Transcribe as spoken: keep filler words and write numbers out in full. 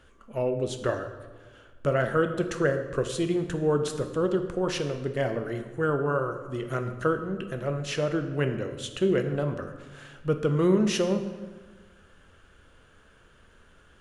All was dark, but I heard the tread proceeding towards the further portion of the gallery, where were the uncurtained and unshuttered windows, two in number, but the moon shone